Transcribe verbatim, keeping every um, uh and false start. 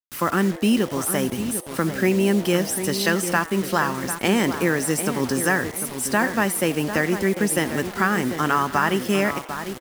For unbeatable savings, from premium gifts to show-stopping flowers and irresistible desserts, start by saving thirty-three percent with Prime on all body care